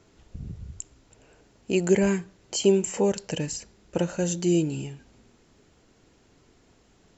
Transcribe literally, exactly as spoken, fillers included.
игра тим фортресс прохождение